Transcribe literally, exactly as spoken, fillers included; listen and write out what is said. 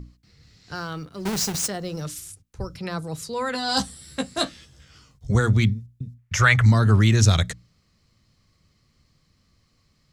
um, elusive setting of Port Canaveral, Florida. Where we drank margaritas out of